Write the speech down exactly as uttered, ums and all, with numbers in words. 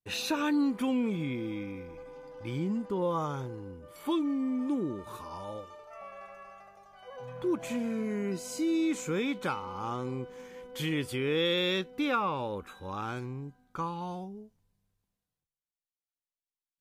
山中雨，林端风怒号。不知溪水涨，只觉钓船高。